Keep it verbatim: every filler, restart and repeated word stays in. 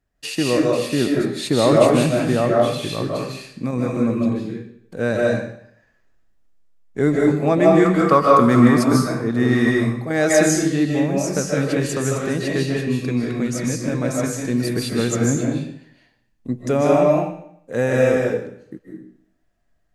Chill out, Chill, chill, chill, chill chill out, out, né? né? Chill out, Chill chill out. out. Não Não lembro o lembro o nome nome direito. dele. É. É. Eu, Eu, um um amigo meu amigo que meu que toca toca também também música, música, ele ele conhece um conhece D J bom, D J bom, exatamente a essa certamente essa vertente, que a vertente que gente a não tem gente não muito tem muito conhecimento, né? conhecimento, né? Mas Mas sempre tem sempre nos tem nos festivais festivais grandes. grandes. Então, Então, é, é,